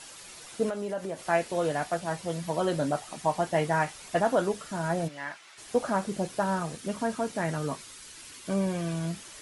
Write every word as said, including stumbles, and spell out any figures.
คือมันมีระเบียบตายตัวอยู่แล้วประชาชนเขาก็เลยเหมือนแบบพอเข้าใจได้แต่ถ้าเปิดลูกค้าอย่างเงี้ยลูกค้าคือพระเจ้าไม่ค่อยเข้าใจเราหรอกอืม